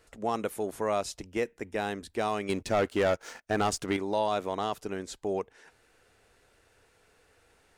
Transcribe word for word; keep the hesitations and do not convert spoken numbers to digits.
wonderful for us to get the games going in Tokyo and us to be live on afternoon sport